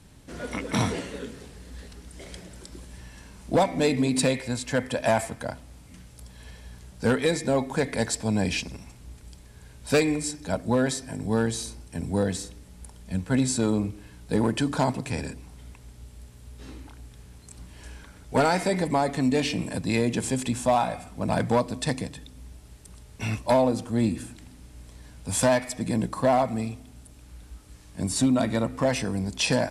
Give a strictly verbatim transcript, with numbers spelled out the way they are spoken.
What made me take this trip to Africa? There is no quick explanation. Things got worse and worse and worse, and pretty soon they were too complicated. When I think of my condition at the age of fifty-five, when I bought the ticket, all is grief. The facts begin to crowd me, and soon I get a pressure in the chest.